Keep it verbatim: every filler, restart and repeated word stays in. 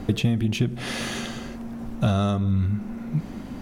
championship. Um,